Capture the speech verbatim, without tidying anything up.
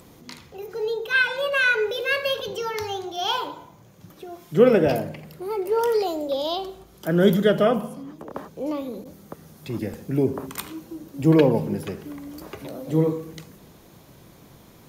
इसको निकालिए ना, हम बिना देखे जोड़ लेंगे। जोड़ लगा है? हाँ जोड़ लेंगे। और नहीं जुटा तब? नहीं। ठीक है लो जोड़ो अब अपने से जोड़ो।